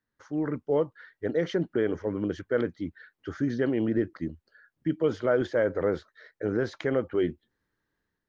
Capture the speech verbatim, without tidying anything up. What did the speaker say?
full report and action plan from the municipality to fix them immediately. People's lives are at risk, and this cannot wait.